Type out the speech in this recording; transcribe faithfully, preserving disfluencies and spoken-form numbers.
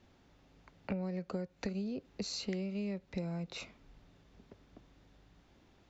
ольга три серия пять